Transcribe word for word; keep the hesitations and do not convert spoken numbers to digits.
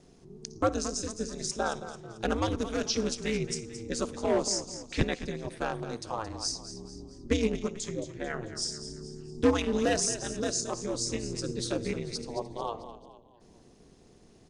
Brothers and sisters in Islam, and among the virtuous deeds is, of course, connecting your family ties, being good to your parents, doing less and less of your sins and disobedience to Allah.